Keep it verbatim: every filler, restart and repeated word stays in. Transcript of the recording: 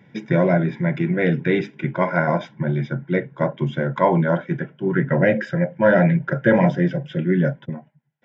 Eesti alevis nägin veel teistki kaheastmelise plekkkatuse ja kauni arhitektuuriga väiksemat maja ning ka tema seisab seal hüljatuna.